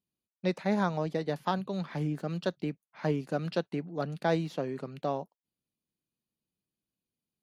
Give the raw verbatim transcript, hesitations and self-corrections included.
你睇下我日日返工係咁捽碟，係咁捽碟搵雞碎咁多